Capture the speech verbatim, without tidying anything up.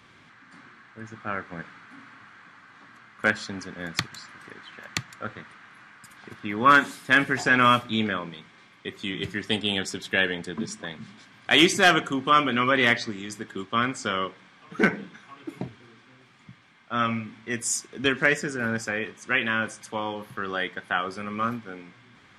Where's the PowerPoint? Questions and answers. Okay, let's check. Okay. If you want ten percent off, email me. If you if you're thinking of subscribing to this thing. I used to have a coupon, but nobody actually used the coupon, so um, it's their prices are on the site. It's right now it's twelve for like a thousand a month, and